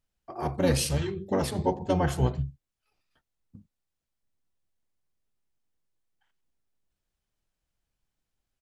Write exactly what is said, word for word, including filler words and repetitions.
a pressão e o coração pode ficar mais forte.